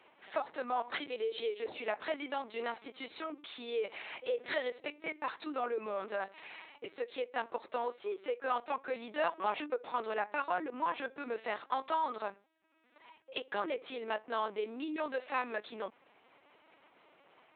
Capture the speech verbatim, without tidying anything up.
fortement privilégiée. Je suis la présidente d'une institution qui est, est très respectée partout dans le monde. Et ce qui est important aussi, c'est qu'en tant que leader, moi je peux prendre la parole, moi je peux me faire entendre. Et qu'en est-il maintenant des millions de femmes qui n'ont